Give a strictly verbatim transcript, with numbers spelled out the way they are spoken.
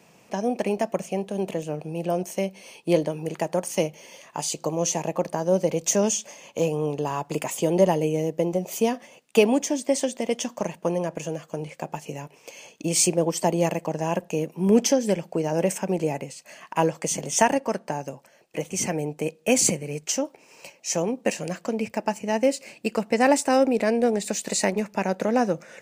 dado un treinta por ciento entre el dos mil once y el dos mil catorce, así como se ha recortado derechos en la aplicación de la ley de dependencia, que muchos de esos derechos corresponden a personas con discapacidad. Y sí me gustaría recordar que muchos de los cuidadores familiares a los que se les ha recortado precisamente ese derecho son personas con discapacidades y Cospedal ha estado mirando en estos tres años para otro lado.